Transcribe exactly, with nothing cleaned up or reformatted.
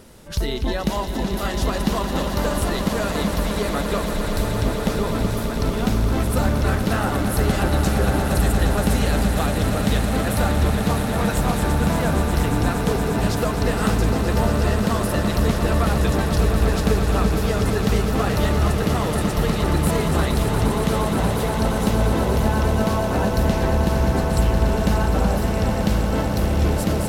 Steh hier am Morgen und mein Schweiß tropft, doch plötzlich hör ich, wie jemand klopft. Hallo, ich sag na klar und seh an die Tür, was ist denn passiert? War dem von dir. Er sagt, du kommst vor das Haus ist passiert. Ich krieg nach Luft und er stockt der Atem. Der Mond im Haus, der dich nicht erwartet. Stück für Stück haben wir uns den Weg frei. Renn aus dem Haus und spring in den See rein.